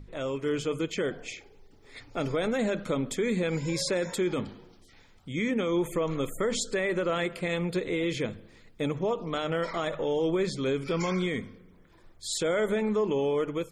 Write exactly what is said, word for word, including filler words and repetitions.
elders of the church. And when they had come to him, he said to them, "You know from the first day that I came to Asia, in what manner I always lived among you, serving the Lord with